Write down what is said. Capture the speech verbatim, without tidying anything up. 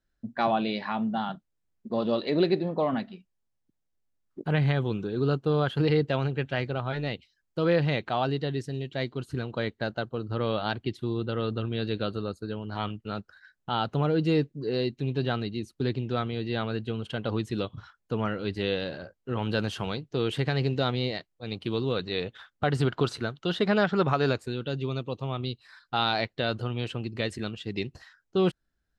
কাওয়ালি, হামদর্দ, গজল এগুলো কি তুমি করো নাকি? আরে হ্যাঁ বন্ধু, এগুলা তো আসলে তেমন একটা ট্রাই করা হয় নাই। তবে হ্যাঁ, কাওয়ালিটা রিসেন্টলি ট্রাই করছিলাম কয়েকটা। তারপর ধরো আর কিছু ধরো ধর্মীয় যে গজল আছে, যেমন হামদর্দ। আহ তোমার ওই যে এই, তুমি তো জানোই যে স্কুলে কিন্তু আমি ওই যে আমাদের যে অনুষ্ঠানটা হয়েছিল তোমার ওই যে রমজানের সময়, তো সেখানে কিন্তু আমি মানে কি বলবো যে পার্টিসিপেট করছিলাম। তো সেখানে আসলে ভালোই লাগছে যে ওটা জীবনে প্রথম আমি আহ একটা ধর্মীয় সঙ্গীত গাইছিলাম সেদিন। তো